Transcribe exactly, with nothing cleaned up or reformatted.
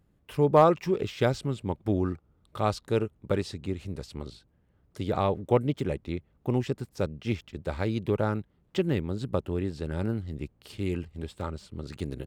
Through بال چھُ ایشیاہَس منٛز مقبوٗل، خاص کر برصغیر ہندَس منٛز، تہٕ یہِ آو گۄڈٕنِچہِ لٹہِ کنۄہ شیتھ ژتٔجی چہِ دہائی دوران چنئی منٛز بطور زنانَن ہٕنٛدِ کھیل ہندوستانَس منٛز گِنٛدنہٕ۔